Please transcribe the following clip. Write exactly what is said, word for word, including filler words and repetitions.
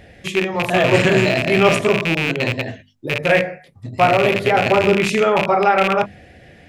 riusciremo a fare il nostro pugno. Le tre parole chiave, quando riuscivamo a parlare a malapena